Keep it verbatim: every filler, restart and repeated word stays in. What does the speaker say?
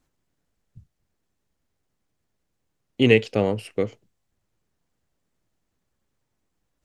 İnek tamam süper.